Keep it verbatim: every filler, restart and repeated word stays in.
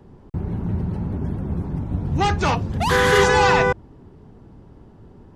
What the f*** is that?